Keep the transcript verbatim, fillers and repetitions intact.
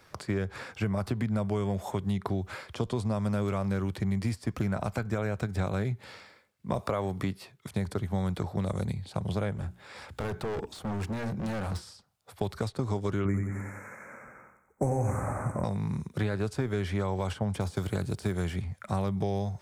že máte byť na bojovom chodníku, čo to znamenajú ranné rutiny, disciplína a tak ďalej a tak ďalej, má právo byť v niektorých momentoch unavený, samozrejme. Preto sme už neraz v podcastoch hovorili o um, riadiacej veži a o vašom čase v riadiacej veži, alebo